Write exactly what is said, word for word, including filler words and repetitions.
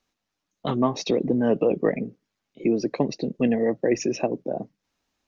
A master at the Nürburgring, he was a constant winner of races held there.